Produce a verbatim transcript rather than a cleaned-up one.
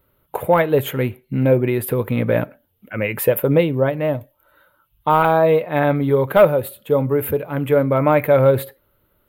quite literally nobody is talking about. I mean, except for me right now. I am your co-host, John Bruford. I'm joined by my co-host,